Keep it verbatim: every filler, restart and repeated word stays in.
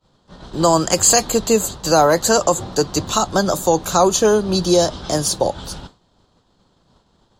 Non-Executive Director of the Department for Culture, Media and Sport.